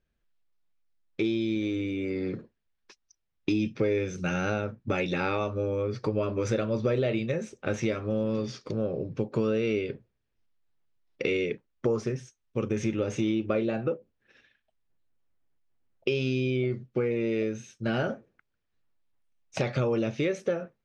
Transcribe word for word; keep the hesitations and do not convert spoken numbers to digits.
Y, y pues nada, bailábamos, como ambos éramos bailarines, hacíamos como un poco de eh, poses, por decirlo así, bailando. Y pues nada, se acabó la fiesta.